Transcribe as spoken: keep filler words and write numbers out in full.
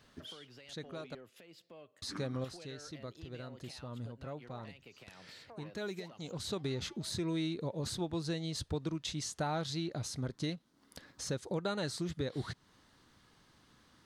Překlad a milosti si Bhaktivedanta Swamiho Prabhupády. Inteligentní osoby, jež usilují o osvobození z područí stáří a smrti, se v oddané službě uchylují